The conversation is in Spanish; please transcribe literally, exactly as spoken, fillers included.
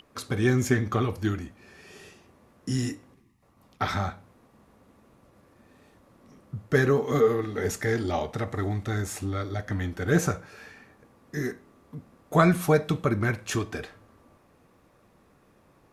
experiencia en Call of Duty. Y, ajá. Pero uh, es que la otra pregunta es la, la que me interesa. Eh, ¿Cuál fue tu primer shooter?